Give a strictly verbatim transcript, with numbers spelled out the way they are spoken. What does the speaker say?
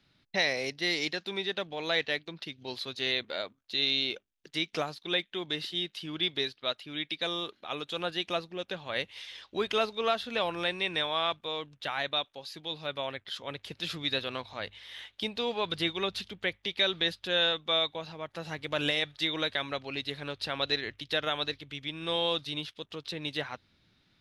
হ্যাঁ, এই যে এটা তুমি যেটা বললা এটা একদম ঠিক বলছো যে আহ, যে যে ক্লাসগুলো একটু বেশি থিওরি বেসড বা থিওরিটিক্যাল আলোচনা যে ক্লাসগুলোতে হয়, ওই ক্লাসগুলো আসলে অনলাইনে নেওয়া ব- যায় বা পসিবল হয় বা অনেকটা সু- অনেক ক্ষেত্রে সুবিধাজনক হয়। কিন্তু ব- যেগুলো হচ্ছে একটু প্র্যাকটিক্যাল বেসড বা কথাবার্তা থাকে বা ল্যাব যেগুলোকে আমরা বলি, যেখানে হচ্ছে আমাদের টিচাররা আমাদেরকে বিভিন্ন জিনিসপত্র হচ্ছে নিজে হাতে